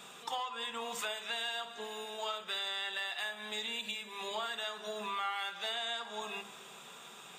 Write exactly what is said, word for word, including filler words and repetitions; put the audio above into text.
قبل فذاقوا وبال أمرهم ولهم عذاب